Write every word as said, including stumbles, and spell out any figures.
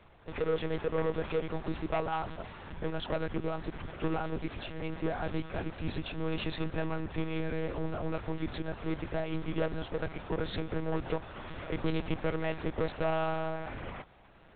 Perché velocemente proprio perché riconquisti palla alta. È una squadra che durante tutto l'anno difficilmente ha dei cari fisici, non riesce sempre a mantenere una, una condizione atletica invidiabile, una squadra che corre sempre molto e quindi ti permette questa